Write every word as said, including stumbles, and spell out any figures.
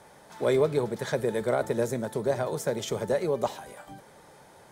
ويوجه باتخاذ الإجراءات اللازمة تجاه أسر الشهداء والضحايا.